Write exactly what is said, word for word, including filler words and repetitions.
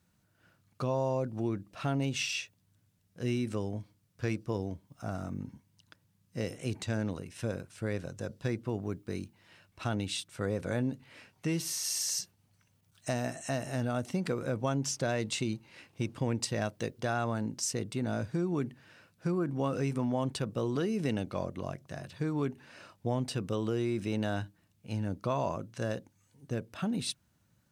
God would punish evil people um, eternally, for forever, that people would be punished forever. And this, uh, and I think at one stage he, he points out that Darwin said, you know, who would who would wa- even want to believe in a God like that? Who would want to believe in a in a God that that punished